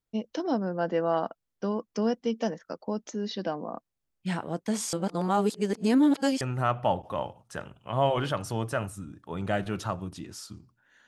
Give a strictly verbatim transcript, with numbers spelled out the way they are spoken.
え、トマムまでは、どどうやって行ったんですか？交通手段は。いや、私はのま跟他报告这样，然后我就想说这样子我应该就差不多结束。